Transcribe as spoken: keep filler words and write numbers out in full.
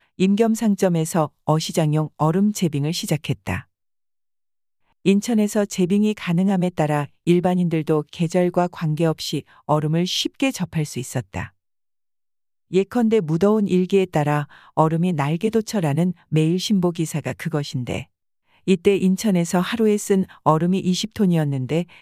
임겸 상점에서 어시장용 얼음 제빙을 시작했다. 인천에서 제빙이 가능함에 따라 일반인들도 계절과 관계없이 얼음을 쉽게 접할 수 있었다. 예컨대 무더운 일기에 따라 얼음이 날개도처라는 매일신보 기사가 그것인데, 이때 인천에서 하루에 쓴 얼음이 이십 톤이었는데